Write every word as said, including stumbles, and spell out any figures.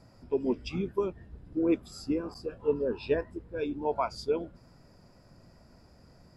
automotiva com eficiência energética e inovação